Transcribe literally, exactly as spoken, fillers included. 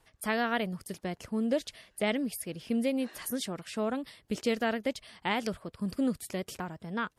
Цаг агаарын нөхцөл байдал хүндэрч зарим хэсгээр их хэмжээний цасан шуурга шууран бэлчээр дарагдаж айл өрхөд хөндгөн нөхцөл байдалд ороод байна.